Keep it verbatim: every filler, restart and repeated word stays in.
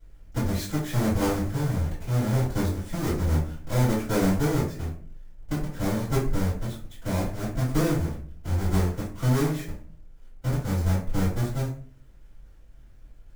The destruction of mankind came not as the few of them by much variability, but because of the purpose which God had before them in the work of creation, and because that purpose had